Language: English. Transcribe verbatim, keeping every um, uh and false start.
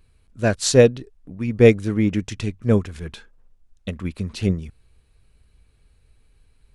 That said, we beg the reader to take note of it, and we continue.